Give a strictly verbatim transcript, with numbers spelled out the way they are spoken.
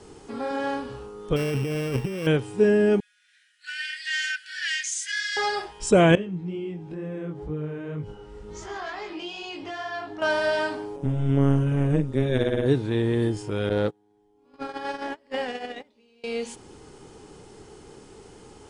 Pada Sanidapa Sanidapa Magarisa Magarisa